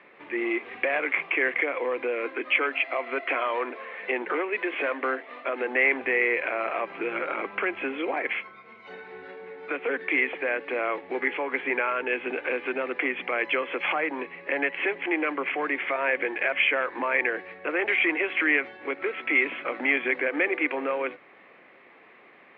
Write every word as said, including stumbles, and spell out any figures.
the Bergkirche, or the, the church of the town, in early December on the name day uh, of the uh, prince's wife. The third piece that uh, we'll be focusing on is, an, is another piece by Joseph Haydn, and it's Symphony Number forty-five in F sharp minor. Now, the interesting history of with this piece of music that many people know is